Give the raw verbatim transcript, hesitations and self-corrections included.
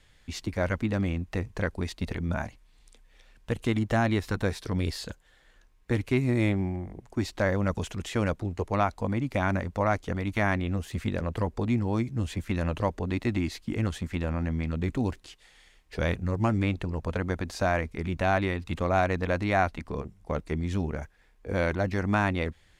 rapidamente tra questi tre mari. Perché l'Italia è stata estromessa? Perché ehm, questa è una costruzione appunto polacco-americana, e i polacchi americani non si fidano troppo di noi, non si fidano troppo dei tedeschi e non si fidano nemmeno dei turchi. Cioè normalmente uno potrebbe pensare che l'Italia è il titolare dell'Adriatico in qualche misura, eh, la Germania